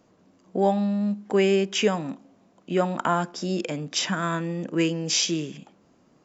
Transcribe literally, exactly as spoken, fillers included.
Wong Kwei Cheong Yong Ah Kee and Chen Wen Hsi